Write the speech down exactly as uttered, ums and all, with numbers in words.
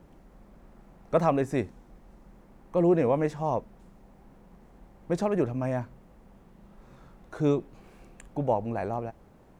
ก็ทำเลยสิก็รู้เนี่ยว่าไม่ชอบไม่ชอบแล้วอยู่ทำไมอะคือกูบอกมึงหลายรอบแล้ว